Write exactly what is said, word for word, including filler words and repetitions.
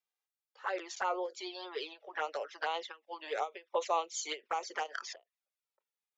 他与萨洛基因尾翼故障导致的安全顾虑而被迫放弃巴西大奖赛。